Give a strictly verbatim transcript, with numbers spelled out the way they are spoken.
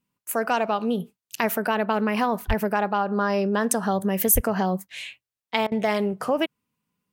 forgot about me. I forgot about my health. I forgot about my mental health, my physical health. And then COVID